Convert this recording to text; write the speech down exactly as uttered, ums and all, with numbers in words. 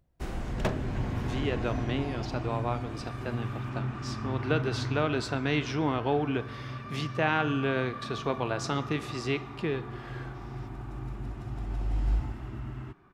Vie à dormir, ça doit avoir une certaine importance. Au-delà de cela, le sommeil joue un rôle vital, que ce soit pour la santé physique,